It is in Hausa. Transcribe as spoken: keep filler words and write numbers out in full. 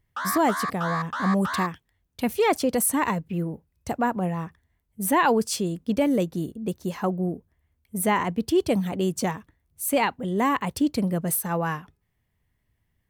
zuwa Jigawa a mota. Tafiya ce ta sa'a biyu ta Ɓaɓura. Za a wuce Gidan Lage da ke hagu. Za a bi titin Haɗeja sai a ɓulla a titin Gabasawa.